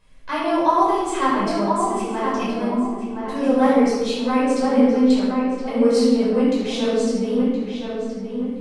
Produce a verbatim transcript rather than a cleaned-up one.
I know all that has happened to him since he left England, through the letters which he writes to Midwinter, and which Midwinter shows to me.